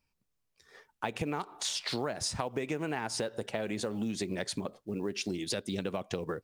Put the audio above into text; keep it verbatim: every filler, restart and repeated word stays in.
I cannot stress how big of an asset the Coyotes are losing next month when Rich leaves at the end of October.